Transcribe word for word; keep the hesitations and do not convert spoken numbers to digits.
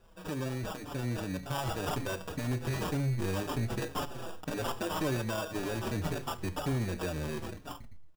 relations in the process of communicating relationships, and especially about relationships between the generations.